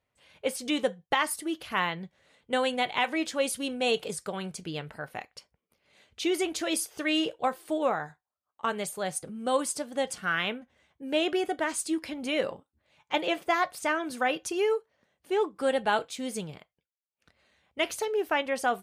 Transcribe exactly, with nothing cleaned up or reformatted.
is to do the best we can, knowing that every choice we make is going to be imperfect. Choosing choice three or four on this list most of the time may be the best you can do. And if that sounds right to you, feel good about choosing it. Next time you find yourself